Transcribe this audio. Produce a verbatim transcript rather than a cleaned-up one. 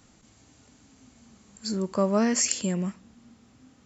звуковая схема